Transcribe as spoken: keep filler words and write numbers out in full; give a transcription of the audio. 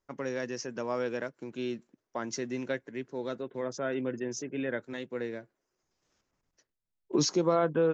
पड़ेगा जैसे दवा वगैरह, क्योंकि पाँच छः दिन का ट्रिप होगा तो थोड़ा सा इमरजेंसी के लिए रखना ही पड़ेगा। उसके बाद